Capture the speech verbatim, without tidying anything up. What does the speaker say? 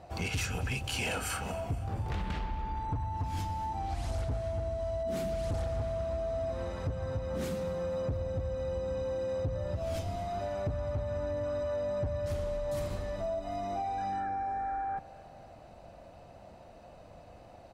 You should be careful.